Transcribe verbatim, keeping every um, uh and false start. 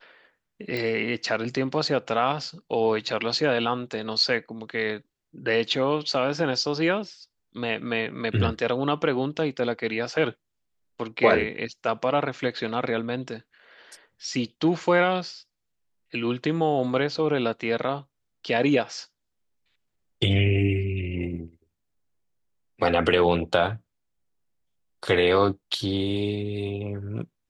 Eh, echar el tiempo hacia atrás o echarlo hacia adelante, no sé, como que, de hecho, sabes, en estos días me, me, me Ujú. plantearon una pregunta y te la quería hacer, ¿Cuál? porque está para reflexionar realmente. Si tú fueras el último hombre sobre la Tierra, ¿qué harías? Eh, buena pregunta. Creo que